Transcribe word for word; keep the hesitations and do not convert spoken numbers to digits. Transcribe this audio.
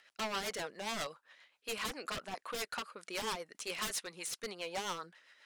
Oh, I don't know. He hadn't got that queer cock of the eye that he has when he's spinning a yarn.